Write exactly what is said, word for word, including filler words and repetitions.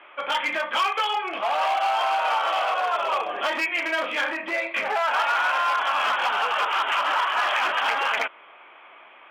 A packet of condoms! Oh! I didn't even know she had a dick!